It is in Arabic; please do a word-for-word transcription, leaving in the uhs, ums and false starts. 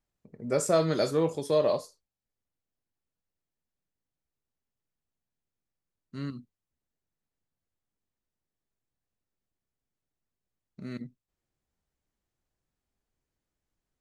ده سبب من اسباب الخساره اصلا. امم. امم.